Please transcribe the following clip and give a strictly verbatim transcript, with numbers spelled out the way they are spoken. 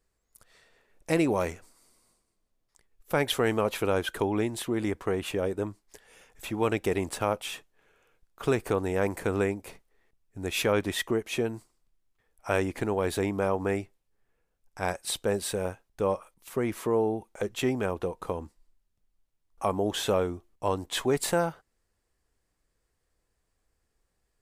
Anyway, thanks very much for those call-ins. Really appreciate them. If you want to get in touch, click on the Anchor link in the show description. Uh, you can always email me at spencer dot freeforall at gmail dot com. I'm also on Twitter